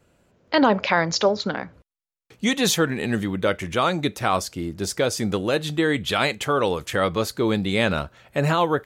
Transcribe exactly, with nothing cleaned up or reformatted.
And I'm Karen Stolzno. You just heard an interview with Doctor John Gutowski discussing the legendary giant turtle of Churubusco, Indiana, and how